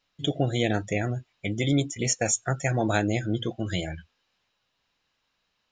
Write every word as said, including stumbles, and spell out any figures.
Mitochondriale interne, elle délimite l'espace intermembranaire mitochondrial.